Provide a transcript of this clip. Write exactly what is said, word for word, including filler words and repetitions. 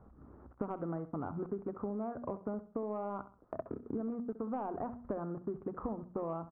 så hade man ju sådana musiklektioner. Och sen så, jag minns det så väl, efter en musiklektion så